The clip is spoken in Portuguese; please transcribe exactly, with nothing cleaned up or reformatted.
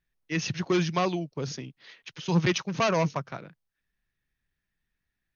Esse tipo de coisa de maluco, assim. Tipo, sorvete com farofa, cara.